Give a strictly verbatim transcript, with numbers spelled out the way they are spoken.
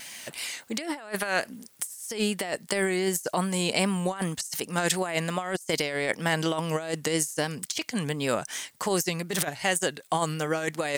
We do, however, see that there is on the M one Pacific Motorway in the Morisset area at Mandalong Road, there's um, chicken manure causing a bit of a hazard on the roadway.